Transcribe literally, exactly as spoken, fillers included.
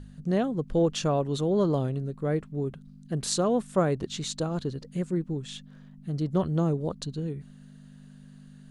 Now the poor child was all alone in the great wood, and so afraid that she started at every bush, and did not know what to do.